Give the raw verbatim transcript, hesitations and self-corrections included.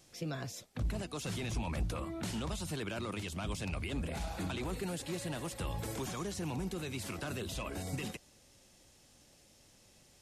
Sin más. Cada cosa tiene su momento. No vas a celebrar los Reyes Magos en noviembre, al igual que no esquías en agosto. Pues ahora es el momento de disfrutar del sol, del